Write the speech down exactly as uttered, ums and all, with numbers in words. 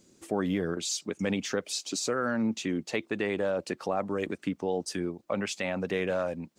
four years with many trips to CERN to take the data, to collaborate with people, to understand the data and